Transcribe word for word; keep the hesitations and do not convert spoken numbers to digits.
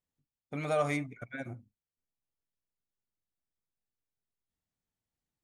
الفيلم ده رهيب بأمانة.